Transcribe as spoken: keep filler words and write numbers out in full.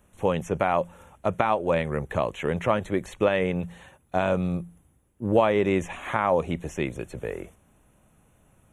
points about about weighing room culture and trying to explain um, why it is how he perceives it to be.